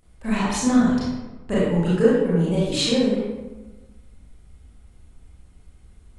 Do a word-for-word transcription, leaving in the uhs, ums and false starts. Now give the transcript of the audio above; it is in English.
Perhaps not, but it will be good for me that he should.